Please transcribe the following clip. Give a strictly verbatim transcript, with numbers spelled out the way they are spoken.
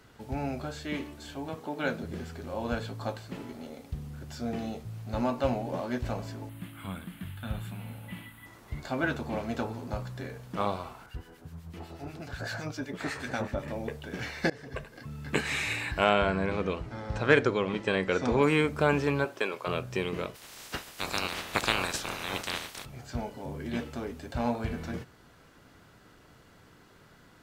僕も昔小学校ぐらいの時ですけど、青大将飼ってた時に普通に生卵をあげてたんですよ。はい。ただその食べるところは見たことなくて、ああこんな感じで食ってたのかと思ってああなるほど、うん、食べるところ見てないからどういう感じになってんのかなっていうのが分かんない分かんないですもんね、見てないと。いつもこう入れといて卵入れといて